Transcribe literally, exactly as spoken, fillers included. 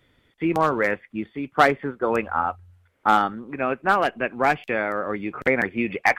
see more risk. You see prices going up. Um, you know, it's not like that Russia or, or Ukraine are huge